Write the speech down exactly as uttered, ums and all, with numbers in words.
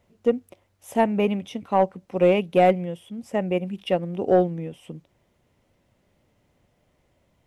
ettim. Sen benim için kalkıp buraya gelmiyorsun. Sen benim hiç yanımda olmuyorsun.